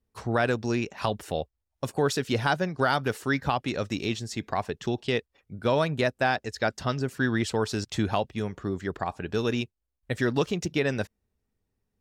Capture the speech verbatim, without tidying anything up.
incredibly helpful. Of course, if you haven't grabbed a free copy of the Agency Profit Toolkit, go and get that. It's got tons of free resources to help you improve your profitability. If you're looking to get in the